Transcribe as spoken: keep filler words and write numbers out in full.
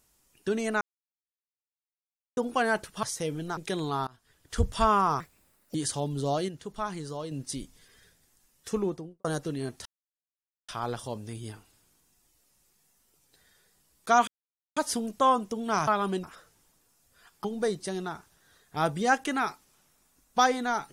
ตัวนี้นะตรงไปนะทุพาเซมินักกันละทุพาอีสมจอยทุพาฮิจอยจีทุลุตรงไปนะตัวนี้ทาละคอมนี่ยังการฮัดสุงต้นตรงน่ะพาราเมนตรงไปจังนะอาเบียกินะไปนะ